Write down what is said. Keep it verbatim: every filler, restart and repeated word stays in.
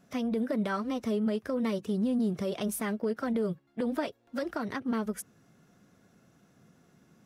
Thánh đứng gần đó nghe thấy mấy câu này thì như nhìn thấy ánh sáng cuối con đường. Đúng vậy, vẫn còn ác ma vực.